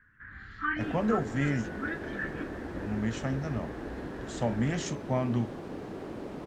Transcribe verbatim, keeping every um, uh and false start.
É quando eu vejo, eu não mexo ainda não. Só mexo quando